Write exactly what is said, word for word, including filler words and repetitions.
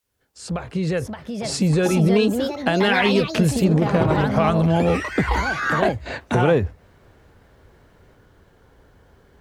الصباح كي جات ستة heures trente انا عيطت للسيد قلت له انا نروحوا عند ماما.